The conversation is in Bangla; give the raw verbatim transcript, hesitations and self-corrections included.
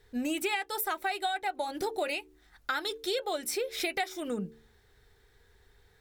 নিজে এত সাফাই গাওয়াটা বন্ধ করে আমি কি বলছি সেটা শুনুন।